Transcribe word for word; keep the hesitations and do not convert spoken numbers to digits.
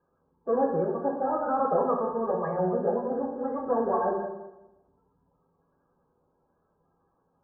Tôi nói chuyện với các cháu đó, nó tưởng là con tôi là mèo, nó dụ nó rút nó rút đâu hoài.